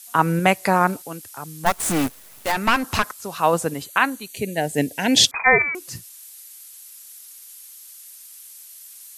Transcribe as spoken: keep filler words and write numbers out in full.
am Meckern und am Motzen. Der Mann packt zu Hause nicht an, die Kinder sind anstrengend.